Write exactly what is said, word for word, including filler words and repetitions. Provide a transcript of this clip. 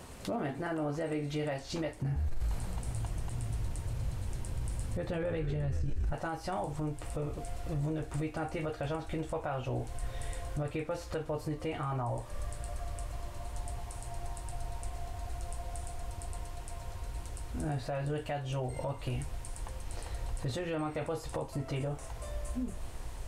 Bon, maintenant, allons-y avec Jirachi maintenant. Faites un jeu avec Jirachi. Attention, vous ne, vous ne pouvez tenter votre chance qu'une fois par jour. Ne manquez pas cette opportunité en or. Euh, ça va durer quatre jours. Ok. C'est sûr que je ne manquerai pas cette opportunité-là. Hmm.